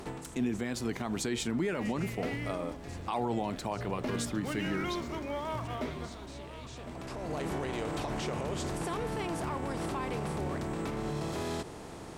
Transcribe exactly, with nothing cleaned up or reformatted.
in advance of the conversation, and we had a wonderful uh, hour-long talk about those three figures. A pro-life radio talk show host. Some things are worth fighting for.